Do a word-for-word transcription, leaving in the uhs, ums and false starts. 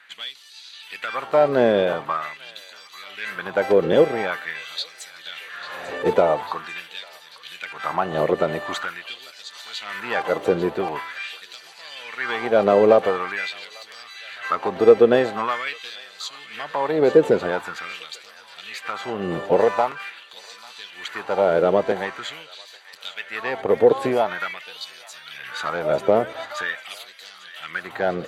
Eta bertan, e, ba, herrialdeen benetako neurriak e, azaltzen dira. Eta kontinenteak benetako tamaina horretan ikusten ditugu, eta sorpresa handiak hartzen ditugu. Eta horri begira nagoela Pedro Elias, ba, konturatu naiz nolabait, e, mapa hori betetzen saiatzen zarela. Aniztasun horretan, kontinente guztietara eramaten gaituzu, eta beti ere proportzioan eramaten saiatzen zarela, ezta? Ze Amerikan